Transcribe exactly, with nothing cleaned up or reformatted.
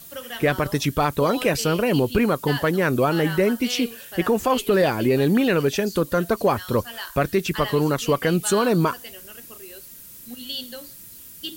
che ha partecipato anche a Sanremo, prima accompagnando Anna Identici e con Fausto Leali, e nel millenovecentottantaquattro partecipa con una sua canzone, Ma...